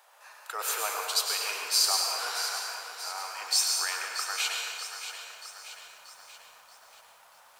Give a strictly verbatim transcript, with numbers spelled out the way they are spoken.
Got a feeling I've just been hitting somewhere, um, hence the random crashing.